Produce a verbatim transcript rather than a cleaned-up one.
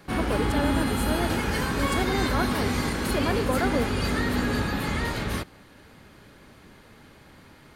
ପରିଚାଳନା ବିଷୟରେ ବୁଝାମଣା ନ ଥାଏ ସେମାନେ ବଡ଼ ହୁଅନ୍ତି।